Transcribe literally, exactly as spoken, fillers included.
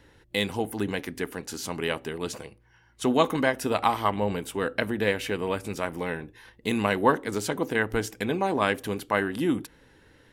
and hopefully make a difference to somebody out there listening. So welcome back to the Aha Moments, where every day I share the lessons I've learned in my work as a psychotherapist and in my life to inspire you